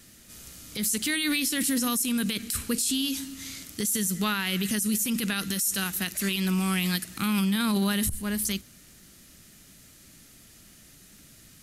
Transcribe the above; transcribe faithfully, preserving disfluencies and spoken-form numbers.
If security researchers all seem a bit twitchy, this is why, because we think about this stuff at three in the morning, like, oh no, what if, what if they